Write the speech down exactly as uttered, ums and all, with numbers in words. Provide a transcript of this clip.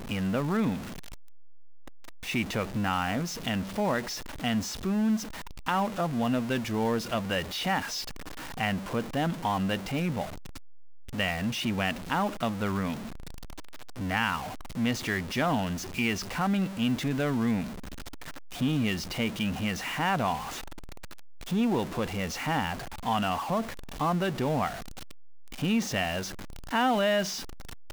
in the room. She took knives and forks and spoons out of one of the drawers of the chest and put them on the table. Then she went out of the room. Now, Mister Jones is coming into the room. He is taking his hat off. He will put his hat on a hook on the door. He says, "Alice,